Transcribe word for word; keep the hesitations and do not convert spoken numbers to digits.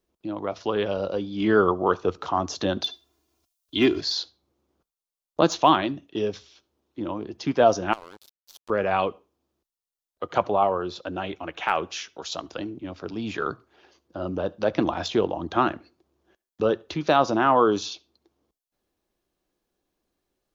you know, roughly a, a year worth of constant use. Well, that's fine if, you know, two thousand hours spread out a couple hours a night on a couch or something, you know, for leisure, um, that, that can last you a long time. But two thousand hours